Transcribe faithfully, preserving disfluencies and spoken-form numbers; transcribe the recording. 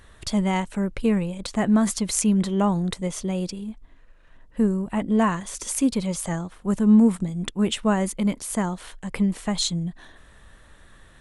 there for a period that must have seemed long to this lady, who at last seated herself with a movement which was in itself a confession.